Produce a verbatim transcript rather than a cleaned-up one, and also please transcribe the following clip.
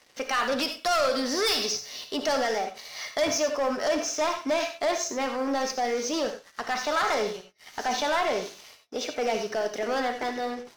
Pecado de todos os vídeos. Então, galera, antes eu comer, antes, é, né, antes, né, vamos dar um spoilerzinho. A caixa é laranja, a caixa é laranja. Deixa eu pegar aqui com a outra mão, né, pra não,